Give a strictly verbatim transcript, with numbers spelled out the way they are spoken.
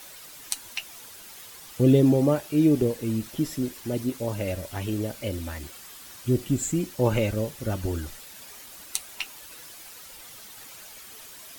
Olemo ma iyudo ei Kisii ma ji ohero ahinya en mane? Jo Kisii ohero rabolo.